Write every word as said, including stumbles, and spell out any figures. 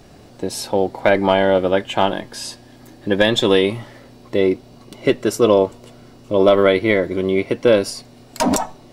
this whole quagmire of electronics. And eventually they hit this little little lever right here, because when you hit this,